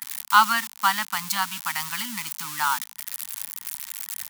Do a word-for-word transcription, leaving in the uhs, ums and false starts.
அவர் பல பஞ்சாபி படங்களில் நடித்துள்ளார்.